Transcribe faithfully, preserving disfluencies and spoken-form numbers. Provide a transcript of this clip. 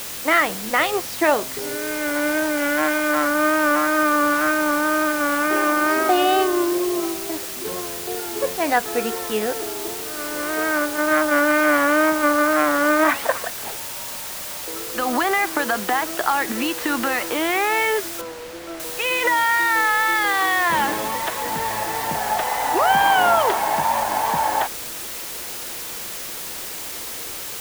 Nine. Nine strokes. That turned out pretty cute. The winner for the best art VTuber is Ina! Woo!